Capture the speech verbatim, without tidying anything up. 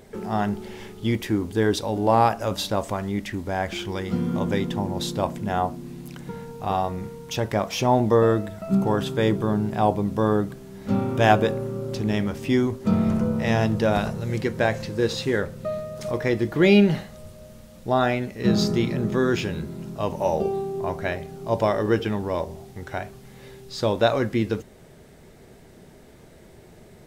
on YouTube. There's a lot of stuff on YouTube actually of atonal stuff now. Um, check out Schoenberg, of course, Webern, Alban Berg, Babbitt, to name a few. And uh, let me get back to this here. Okay, the green line is the inversion of O, okay, of our original row, okay. So that would be the